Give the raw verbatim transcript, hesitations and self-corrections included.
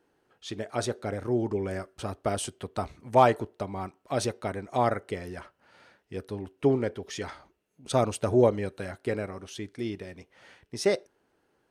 sinne asiakkaiden ruudulle ja sä oot päässyt tota vaikuttamaan asiakkaiden arkeen ja, ja tullut tunnetuksi ja saanut sitä huomiota ja generoidut siitä liidejä, niin, niin se